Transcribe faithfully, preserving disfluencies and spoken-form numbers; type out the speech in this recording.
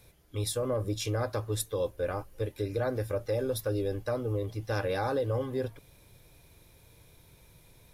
Mi sono avvicinato a quest'opera perché il Grande Fratello sta diventando un'entità reale non virtuale.